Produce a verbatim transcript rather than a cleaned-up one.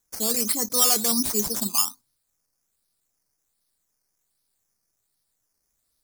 手里却多了东西是什么？